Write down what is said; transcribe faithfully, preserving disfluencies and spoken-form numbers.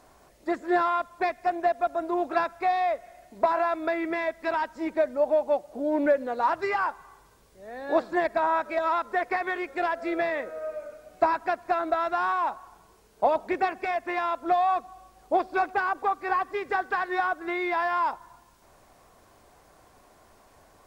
जिसने आपके कंधे पे बंदूक रख के बारह मई में कराची के लोगों को खून में नला दिया। उसने कहा कि आप देखें मेरी कराची में ताकत का अंदाजा, और किधर के थे आप लोग उस वक्त? आपको कराची चलता याद नहीं आया।